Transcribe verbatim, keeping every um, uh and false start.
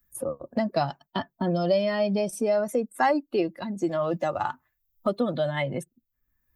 そう。なんか、あ、あの、恋愛で幸せいっぱいっていう感じの歌はほとんどないです。